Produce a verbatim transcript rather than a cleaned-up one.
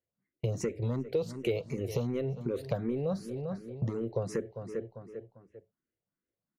en segmentos que enseñen los caminos de un concepto.